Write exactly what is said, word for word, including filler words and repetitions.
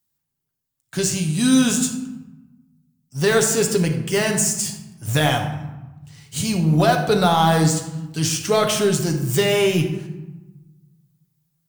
because he used their system against them. He weaponized the structures that they